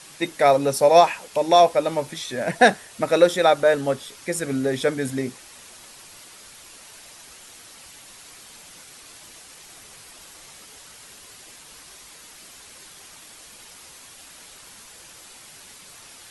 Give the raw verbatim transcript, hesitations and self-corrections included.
تك على لصلاح، طلعه خلاه ما فيش ما خلوش يلعب باقي الماتش، كسب الشامبيونز ليج.